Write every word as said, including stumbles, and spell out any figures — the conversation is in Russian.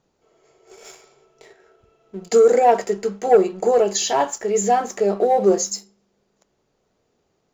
дурак ты тупой город шацк рязанская область